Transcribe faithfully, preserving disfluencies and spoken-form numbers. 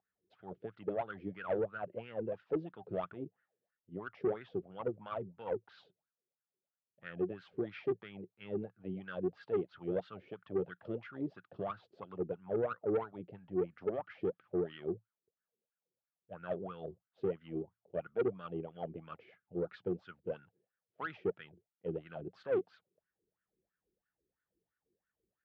For fifty dollars, you get all of that and a physical copy, your choice of one of my books, and it is free shipping in the United States. We also ship to other countries. It costs a little bit more, or we can do a drop ship for you, and that will save you quite a bit of money. It won't be much more expensive than free shipping in the United States.